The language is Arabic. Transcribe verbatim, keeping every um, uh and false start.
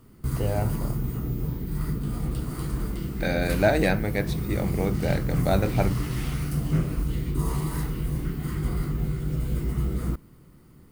بتاع ف... آه لا يا عم، ما كانش فيه امراض، ده كان بعد الحرب.